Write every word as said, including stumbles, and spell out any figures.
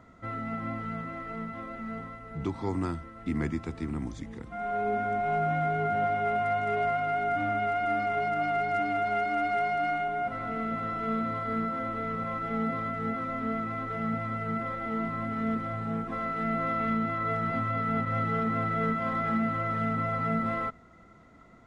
Duhovna i meditativna muzika.